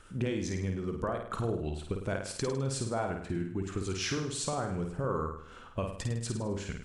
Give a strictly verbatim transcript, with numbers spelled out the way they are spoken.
gazing into the bright coals with that stillness of attitude which was a sure sign with her of tense emotion.